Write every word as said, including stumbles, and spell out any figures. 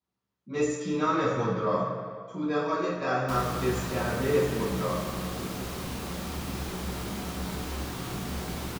مسکینان خود را، توده‌های در هم خس کرده خود را